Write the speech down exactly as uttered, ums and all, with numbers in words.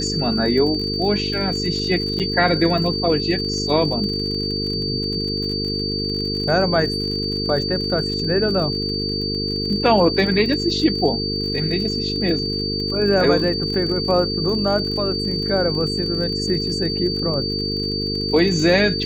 mano. Aí eu, poxa, assisti aqui, cara, deu uma nostalgia que só, mano. Cara, mas faz tempo que tu assistindo ele ou não? Então, eu terminei de assistir, pô. Terminei de assistir mesmo. Pois é, aí mas eu... aí tu pegou e falou do nada, tu falou assim, cara, vou simplesmente assistir isso aqui e pronto. Pois é, tipo,